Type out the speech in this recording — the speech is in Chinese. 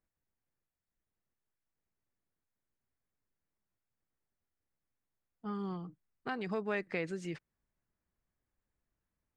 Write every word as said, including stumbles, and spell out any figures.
嗯，那你会不会给自己